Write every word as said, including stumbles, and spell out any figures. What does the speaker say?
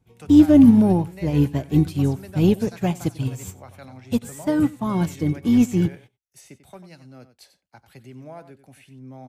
even more flavor into your favorite recipes. It's so fast and easy. Ces premières notes après des mois de confinement